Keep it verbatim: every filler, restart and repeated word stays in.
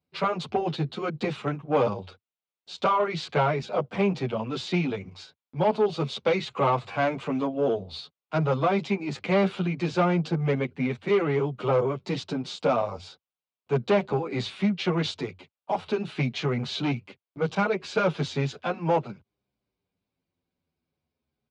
Transported to a different world. Starry skies are painted on the ceilings. Models of spacecraft hang from the walls, and the lighting is carefully designed to mimic the ethereal glow of distant stars. The decor is futuristic, often featuring sleek, metallic surfaces and modern